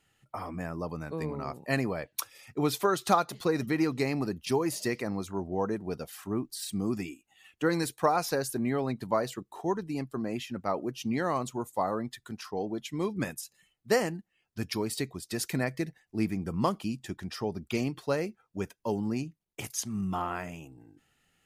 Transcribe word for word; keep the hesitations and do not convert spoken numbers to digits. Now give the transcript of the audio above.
Oh, man, I love when that Ooh. thing went off. Anyway, it was first taught to play the video game with a joystick and was rewarded with a fruit smoothie. During this process, the Neuralink device recorded the information about which neurons were firing to control which movements. Then, the joystick was disconnected, leaving the monkey to control the gameplay with only its mind.